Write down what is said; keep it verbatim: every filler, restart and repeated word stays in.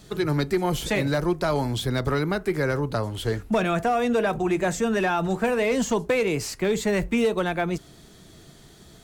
Nos metimos sí. en la ruta once, en la problemática de la ruta once. Bueno, estaba viendo la publicación de la mujer de Enzo Pérez, que hoy se despide con la camiseta